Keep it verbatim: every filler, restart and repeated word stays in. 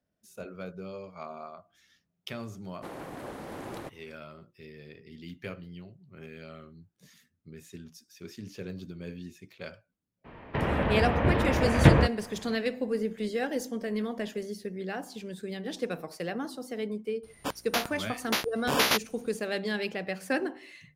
Salvador a quinze mois et, euh, et, et il est hyper mignon. Et, euh, mais c'est, le, c'est aussi le challenge de ma vie, c'est clair. Et alors, pourquoi tu as choisi ce thème? Parce que je t'en avais proposé plusieurs et spontanément, tu as choisi celui-là. Si je me souviens bien, je t'ai pas forcé la main sur sérénité. Parce que parfois, je Ouais. force un peu la main parce que je trouve que ça va bien avec la personne.